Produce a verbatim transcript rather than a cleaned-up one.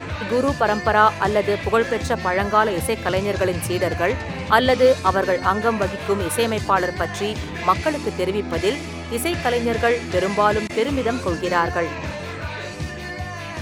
குரு பரம்பரா அல்லது புகழ்பெற்ற பழங்கால இசைக்கலைஞர்களின் சீடர்கள் அல்லது அவர்கள் அங்கம் வகிக்கும் இசையமைப்பாளர் பற்றி மக்களுக்கு தெரிவிப்பதில் இசைக்கலைஞர்கள் பெரும்பாலும் பெருமிதம் கொள்கிறார்கள்.